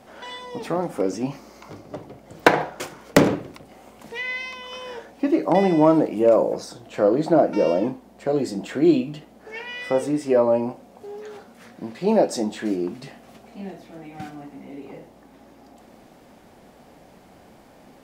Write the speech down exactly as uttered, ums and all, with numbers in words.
What's wrong, Fuzzy? You're the only one that yells. Charlie's not yelling. Charlie's intrigued. Fuzzy's yelling. And Peanut's intrigued. Peanut's running around like an idiot.